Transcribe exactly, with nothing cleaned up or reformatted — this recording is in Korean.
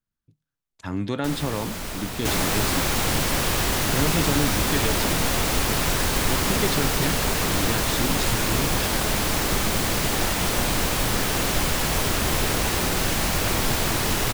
당돌한처럼 느껴지기도 했습니다. 그렇게 저는 묻게 되었습니다. 어떻게 저렇게 무리할 수 있었던 것일까요?